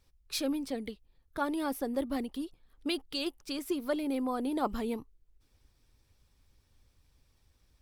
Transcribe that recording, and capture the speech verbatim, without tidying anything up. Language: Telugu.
క్షమించండి, కానీ ఆ సందర్భానికి మీకు కేక్ చేసి ఇవ్వలేనేమో అని నా భయం.